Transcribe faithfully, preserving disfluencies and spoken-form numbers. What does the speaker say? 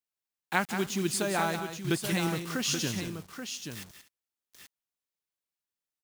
After which you would say, I became a Christian.